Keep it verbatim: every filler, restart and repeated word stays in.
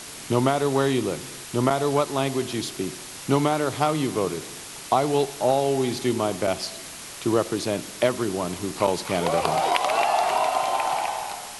No matter where you live, no matter what language you speak, no matter how you voted, I will always do my best to represent everyone who calls Canada home.